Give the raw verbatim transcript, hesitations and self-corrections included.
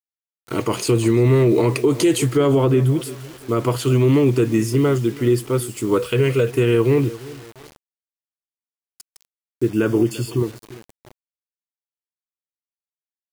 À partir du moment où... Ok, tu peux avoir des doutes, mais à partir du moment où tu as des images depuis l'espace où tu vois très bien que la Terre est ronde, c'est de l'abrutissement.